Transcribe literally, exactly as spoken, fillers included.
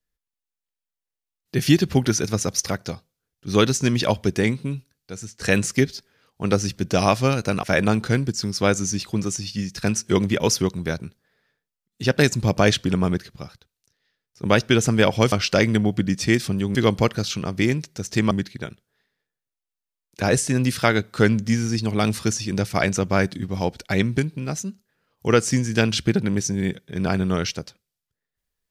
Der vierte Punkt ist etwas abstrakter. Du solltest nämlich auch bedenken, dass es Trends gibt und dass sich Bedarfe dann verändern können, beziehungsweise sich grundsätzlich die Trends irgendwie auswirken werden. Ich habe da jetzt ein paar Beispiele mal mitgebracht. Zum Beispiel, das haben wir auch häufig, steigende Mobilität von jungen Bürgern im Podcast schon erwähnt, das Thema Mitgliedern. Da ist dann die Frage, können diese sich noch langfristig in der Vereinsarbeit überhaupt einbinden lassen oder ziehen sie dann später demnächst in eine neue Stadt?